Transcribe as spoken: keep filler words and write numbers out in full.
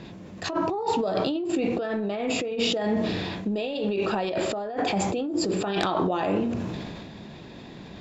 Couples with infrequent menstruation may require further testing to find out why.